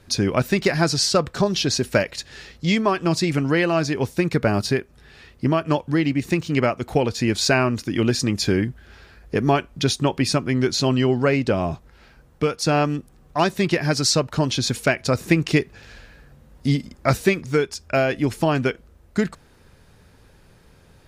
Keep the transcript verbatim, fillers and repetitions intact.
to. I think it has a subconscious effect. You might not even realise it or think about it. You might not really be thinking about the quality of sound that you're listening to. It might just not be something that's on your radar. But um, I think it has a subconscious effect. I think it. I think that uh, you'll find that good